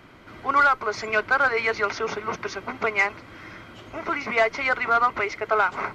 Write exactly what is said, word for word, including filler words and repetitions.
Honorable senyor Tarradellas i els seus il·lustres acompanyants, un feliç viatge i arribada al país català.